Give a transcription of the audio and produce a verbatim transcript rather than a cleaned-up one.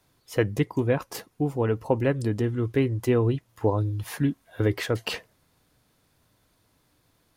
Cette découverte ouvre le problème de développer une théorie pour une flux avec choc.